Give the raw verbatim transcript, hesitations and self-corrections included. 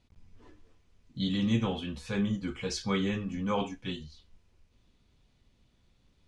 Il est né dans une famille de classe moyenne du nord du pays.